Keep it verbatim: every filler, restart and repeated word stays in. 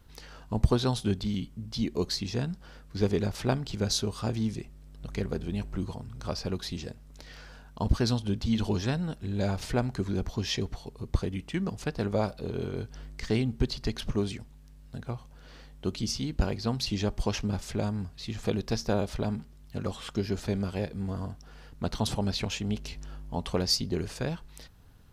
En présence de dioxygène, vous avez la flamme qui va se raviver, donc elle va devenir plus grande grâce à l'oxygène. En présence de dihydrogène, la flamme que vous approchez auprès du tube, en fait, elle va euh, créer une petite explosion. D'accord ? Donc ici, par exemple, si j'approche ma flamme, si je fais le test à la flamme, lorsque je fais ma, ma, ma transformation chimique entre l'acide et le fer,